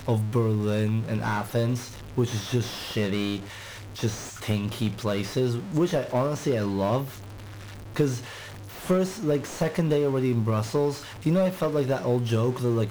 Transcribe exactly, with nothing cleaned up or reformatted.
of Berlin and Athens, which is just shitty, just stinky places, which I honestly I love. Because first, like second day already in Brussels, you know, I felt like that old joke, the like